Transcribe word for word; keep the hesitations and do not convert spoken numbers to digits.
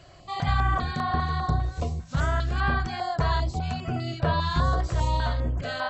Mahadeva Shiva Shankara.